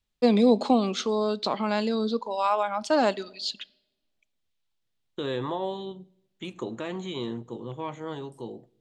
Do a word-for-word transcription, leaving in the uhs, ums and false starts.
也没有空说早上来遛一次狗啊，晚上再来遛一次。对，猫比狗干净，狗的话身上有狗